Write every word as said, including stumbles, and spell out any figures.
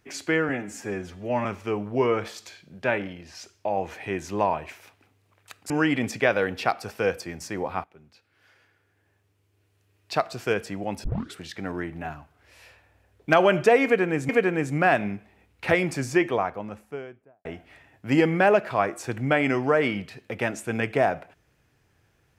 experiences one of the worst days of his life. Reading together in chapter thirty and see what happened. Chapter thirty, one to six, we're just going to read now. Now when David and his, David and his men came to Ziklag on the third day, the Amalekites had made a raid against the Negeb.